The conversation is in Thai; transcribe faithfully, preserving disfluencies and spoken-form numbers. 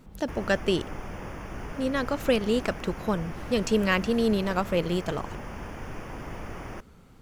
แต่ปกตินีน่าก็เฟรนลี่กับทุกคนอย่างทีมงานที่นี่นีน่าก็เฟรนลี่ตลอด